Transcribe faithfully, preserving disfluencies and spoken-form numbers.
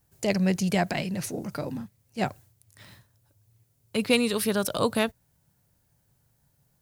termen die daarbij naar voren komen. Ja. Ik weet niet of je dat ook hebt.